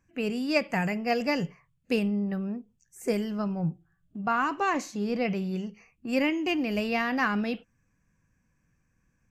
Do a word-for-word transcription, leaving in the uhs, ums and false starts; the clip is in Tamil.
பெரிய தடங்கல்கள் பெண்ணும் செல்வமும். பாபா ஷீரடியில் இரண்டு நிலையான அமைப்பு